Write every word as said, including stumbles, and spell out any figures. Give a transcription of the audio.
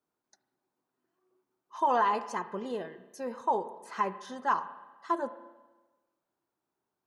后来贾布列尔最后才知道他的